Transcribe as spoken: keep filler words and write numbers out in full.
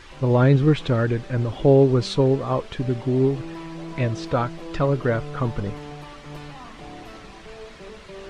The lines were started, and the whole was sold out to the Gould and Stock Telegraph Company.